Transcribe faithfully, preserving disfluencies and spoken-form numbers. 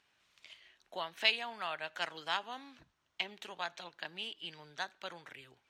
Quan feia una hora que rodàvem, hem trobat el camí inundat per un riu.